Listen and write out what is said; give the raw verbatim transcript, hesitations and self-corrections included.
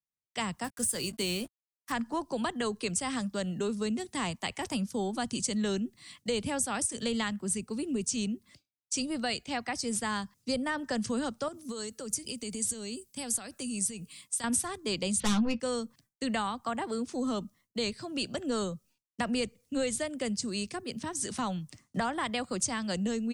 cả các cơ sở y tế. Hàn Quốc cũng bắt đầu kiểm tra hàng tuần đối với nước thải tại các thành phố và thị trấn lớn để theo dõi sự lây lan của dịch covid mười chín. Chính vì vậy, theo các chuyên gia, Việt Nam cần phối hợp tốt với Tổ chức Y tế Thế giới, theo dõi tình hình dịch, giám sát để đánh giá nguy cơ, từ đó có đáp ứng phù hợp để không bị bất ngờ. Đặc biệt, người dân cần chú ý các biện pháp dự phòng, đó là đeo khẩu trang ở nơi nguy